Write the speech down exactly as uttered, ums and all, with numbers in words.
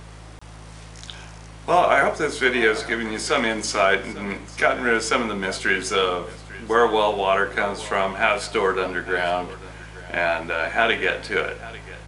Well, I hope this video has given you some insight and gotten rid of some of the mysteries of where well water comes from, how it's stored underground, and uh, how to get to it.